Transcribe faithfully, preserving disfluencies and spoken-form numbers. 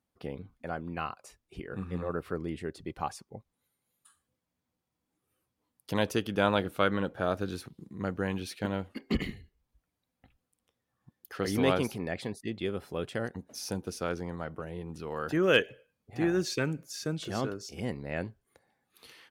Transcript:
and I'm not here mm-hmm. in order for leisure to be possible. Can I take you down like a five minute path? I just, my brain just kind of crystallized. Are you making connections, dude? Do you have a flow chart? I'm synthesizing in my brains or do it. Yeah. Do the syn- synthesis. Jump in, man.